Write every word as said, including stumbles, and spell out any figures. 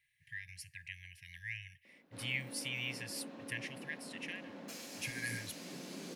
problems that they're dealing with on their own. Do you see these as potential threats to China? China has